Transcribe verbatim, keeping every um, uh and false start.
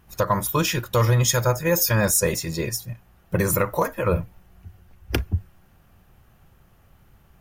В таком случае, кто же несет ответственность за эти действия? Призрак оперы?